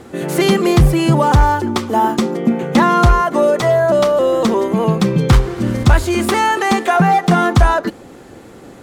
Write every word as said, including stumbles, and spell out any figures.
See me see wahala, now I go there. Oh, but she say make a wait on top.